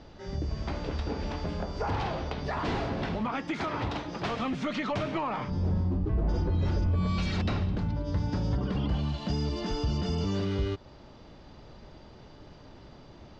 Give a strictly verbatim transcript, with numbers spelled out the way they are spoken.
On m'arrête tes conneries! On est en train de fucker complètement là!